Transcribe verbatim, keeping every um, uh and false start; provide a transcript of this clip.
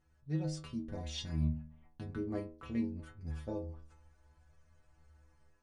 Let us keep our shame and be made clean from the filth.